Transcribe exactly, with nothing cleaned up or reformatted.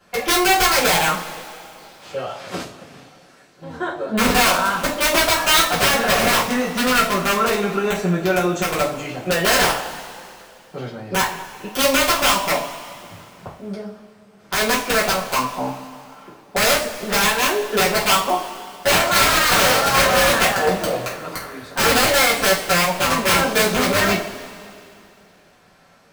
Perché è andata a Chiara? Perché è andata a casa? Tiene una por favor, y el otro día se metió a la ducha con la cuchilla. ¿Verdad? Pues es Nadia. ¿Quién vota a Juanjo? Yo. Además que vota a Juanjo. Pues ganan los de Juanjo.